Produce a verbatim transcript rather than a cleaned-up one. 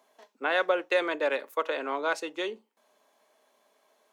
Nayaɓal temedere fota e nogas e joyi